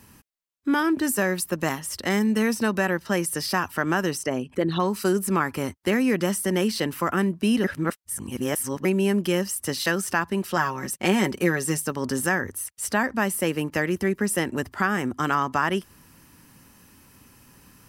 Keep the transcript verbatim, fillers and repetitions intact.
Mom deserves the best, and there's no better place to shop for Mother's Day than Whole Foods Market. They're your destination for unbeatable premium gifts to show-stopping flowers and irresistible desserts. Start by saving thirty-three percent with Prime on all body